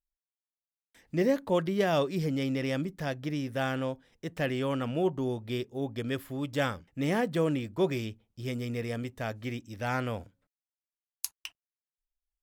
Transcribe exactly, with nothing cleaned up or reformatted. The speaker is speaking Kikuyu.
Nĩ rekondi yao ihenya-inĩ rĩa mita ngiri ithano ĩtarĩ yona mũndũ ũngĩ ũngĩmĩbunja. Nĩ ya John Ngugi ihenya-inĩ rĩa mita ngiri ithano.